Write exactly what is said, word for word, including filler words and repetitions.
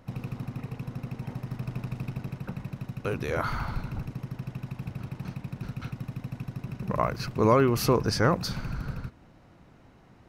Oh dear. Right, well I will sort this out.